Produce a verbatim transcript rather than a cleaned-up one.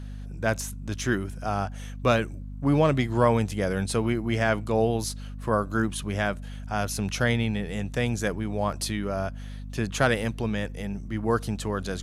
That's the truth. Uh, but we want to be growing together. And so we, we have goals for our groups. We have uh, some training and, and things that we want to uh, to try to implement and be working towards as